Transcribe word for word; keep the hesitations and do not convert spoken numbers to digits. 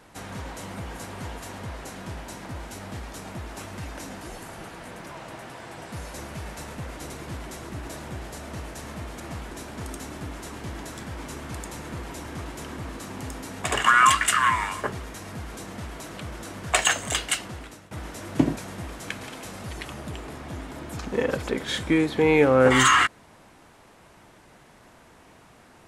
You have to excuse me, I'm